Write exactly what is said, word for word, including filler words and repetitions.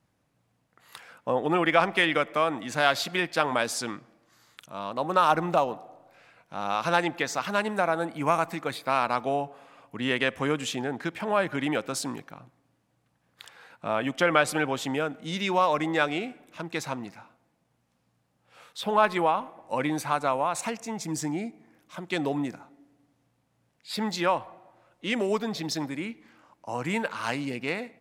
어, 오늘 우리가 함께 읽었던 이사야 십일 장 말씀, 어, 너무나 아름다운 어, 하나님께서 하나님 나라는 이와 같을 것이다 라고 우리에게 보여주시는 그 평화의 그림이 어떻습니까? 어, 육 절 말씀을 보시면 이리와 어린 양이 함께 삽니다. 송아지와 어린 사자와 살찐 짐승이 함께 놉니다. 심지어 이 모든 짐승들이 어린 아이에게